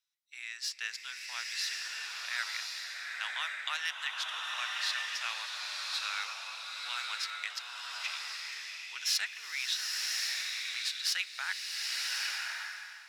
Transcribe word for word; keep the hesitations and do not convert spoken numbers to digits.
is there's no five G signal in your area. Now I'm, I live next to a five G cell tower, so why am I still getting four G? Well, the second reason is to save battery.